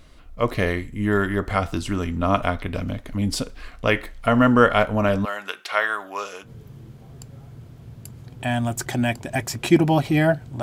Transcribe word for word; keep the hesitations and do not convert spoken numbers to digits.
okay, your your path is really not academic. I mean, so, like, I remember I, when I learned that Tiger Woods... And let's connect the executable here.